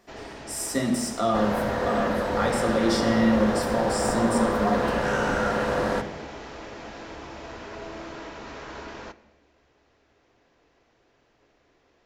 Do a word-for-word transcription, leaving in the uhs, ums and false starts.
sense of, of isolation, or this false sense of like